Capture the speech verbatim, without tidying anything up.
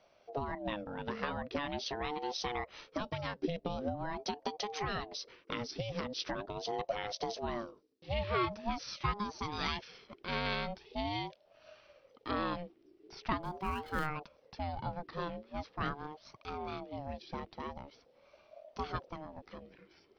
board member of a Howard County Serenity Center, helping out people who were addicted to drugs, as he had struggles in the past as well. He had his struggles in life, and he um, struggled very hard to overcome his problems, and then he reached out to others to help them overcome those.